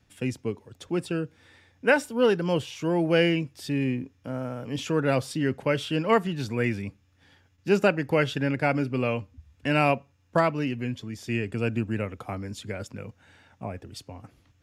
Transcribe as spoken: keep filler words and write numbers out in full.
Facebook, or Twitter. That's really the most sure way to uh, ensure that I'll see your question, or if you're just lazy, just type your question in the comments below, and I'll probably eventually see it because I do read all the comments. You guys know I like to respond.